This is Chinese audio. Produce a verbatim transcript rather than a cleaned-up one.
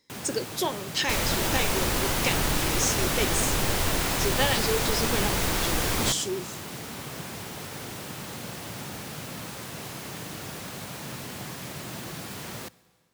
这个状态所带给我们的感觉是类似的。简单来说，就是会让我们觉得不舒服。